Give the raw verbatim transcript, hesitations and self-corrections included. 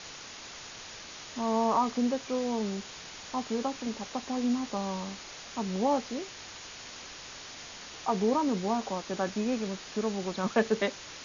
아, 아, 근데 좀, 아, 둘 다 좀 답답하긴 하다. 아, 뭐 하지? 아, 너라면 뭐 할 것 같아? 나 네 얘기 먼저 들어보고 정할래.